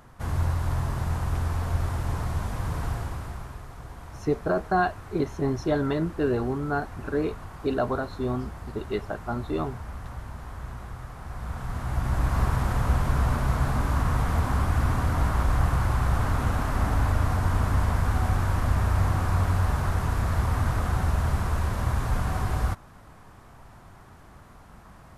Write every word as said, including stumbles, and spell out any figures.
Se trata esencialmente de una re-elaboración de esa canción.